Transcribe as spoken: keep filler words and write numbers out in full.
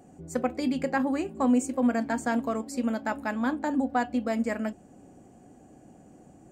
Seperti diketahui, Komisi Pemberantasan Korupsi menetapkan mantan Bupati Banjarnegara